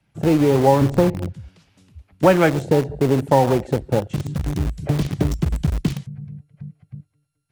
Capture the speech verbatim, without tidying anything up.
three-year warranty. When registered, within four weeks of purchase.